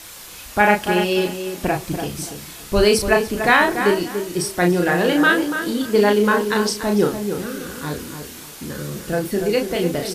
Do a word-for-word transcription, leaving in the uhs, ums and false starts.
para que practiquéis. Podéis practicar del español al alemán y del alemán al español, ¿no? Al, al, una traducción directa e inversa.